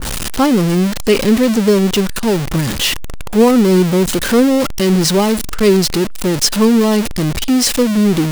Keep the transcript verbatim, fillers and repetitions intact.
Finally, they entered the village of Cold Branch. War made both the colonel and his wife praised it for its homelike and peaceful beauty.